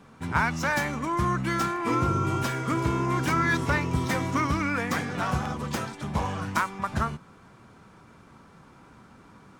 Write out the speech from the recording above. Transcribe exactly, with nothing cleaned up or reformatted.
I'd say, who do, who, who do you think you're fooling? When I was just a boy. I'm a country